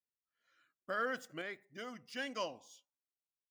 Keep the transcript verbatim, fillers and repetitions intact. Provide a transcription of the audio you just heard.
Birds make new jingles.